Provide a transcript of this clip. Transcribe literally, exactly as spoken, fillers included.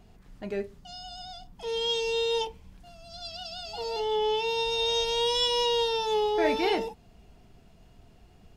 and go very good.